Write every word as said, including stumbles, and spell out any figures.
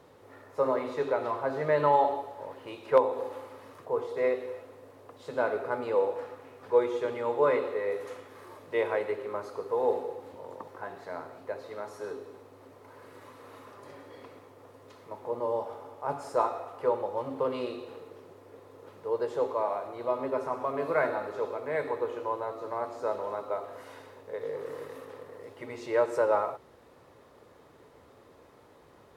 そのいっしゅうかんの初めの日、今日、こうして主なる神をご一緒に覚えて礼拝できますことを感謝いたします。この暑さ、今日も本当にどうでしょうか、にばんめかさんばんめぐらいなんでしょうかね、今年の夏の暑さの中、えー、厳しい暑さが